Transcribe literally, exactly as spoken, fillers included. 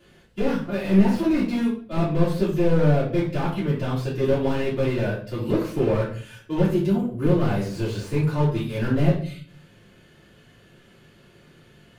Yeah, and that's when they do uh, most of their uh, big document dumps that they don't want anybody to, to look for. But what they don't realize is there's this thing called the internet.